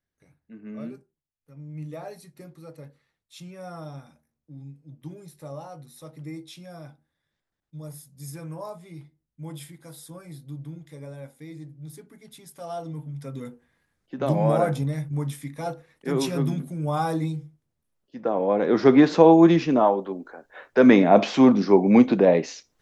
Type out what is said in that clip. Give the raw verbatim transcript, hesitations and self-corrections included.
cara. Olha, Uhum. há milhares de tempos atrás. Tinha o, o Doom instalado, só que daí tinha umas dezenove modificações do Doom que a galera fez. E não sei por que tinha instalado no meu computador. Que da Doom hora. mod, né? Modificado. Então Eu tinha Doom joguei. com Alien. Que da hora. Eu joguei só o original do, cara. Também, absurdo o jogo, muito dez.